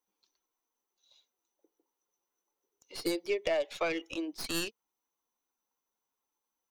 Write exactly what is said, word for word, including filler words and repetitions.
Save the attached file in C.